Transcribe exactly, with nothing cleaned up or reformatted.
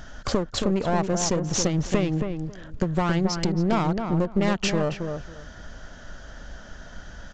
Clerks from the office said the same thing. The vines did not look natural.